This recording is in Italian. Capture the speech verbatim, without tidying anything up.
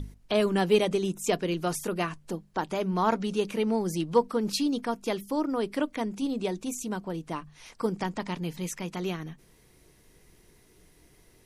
È una vera delizia per il vostro gatto. Patè morbidi e cremosi, bocconcini cotti al forno e croccantini di altissima qualità, con tanta carne fresca italiana.